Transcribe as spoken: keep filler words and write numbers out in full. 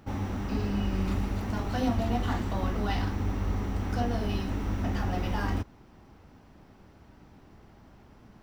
อืมเราก็ยังไม่ได้ผ่านโปรด้วยอ่ะก็เลยมันทำอะไรไม่ได้